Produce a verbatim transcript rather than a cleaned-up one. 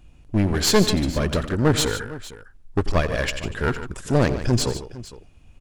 "We were sent to you by Doctor Mercer," replied Ashton-Kirk with flying pencil.